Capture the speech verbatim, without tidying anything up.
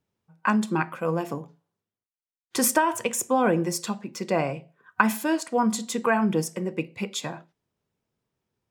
and macro level. To start exploring this topic today, I first wanted to ground us in the big picture.